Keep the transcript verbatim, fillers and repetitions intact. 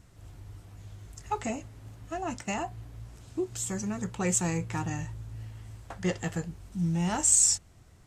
Okay, I like that. Oops, there's another place I got a bit of a mess.